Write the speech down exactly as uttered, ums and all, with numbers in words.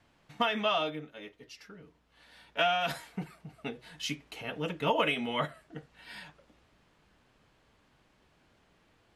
my mug, and it, it's true. Uh, she can't let it go anymore.